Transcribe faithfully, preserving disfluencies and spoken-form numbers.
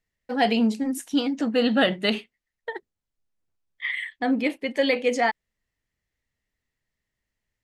अब अरेंजमेंट्स किए हैं तो बिल भर दे। हम गिफ्ट भी तो लेके जा